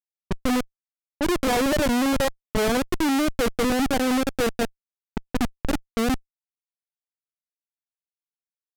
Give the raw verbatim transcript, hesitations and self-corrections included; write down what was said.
ഒരു ഡ്രൈവർ എന്നിവിടെ പറയുന്നത്